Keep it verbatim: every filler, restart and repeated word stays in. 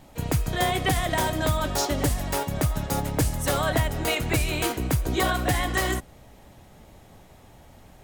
Rey de la noche, so let me be your band.